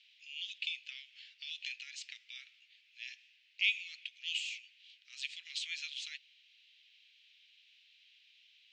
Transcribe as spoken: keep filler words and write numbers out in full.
no quintal ao tentar escapar, né, em Mato Grosso. As informações é do site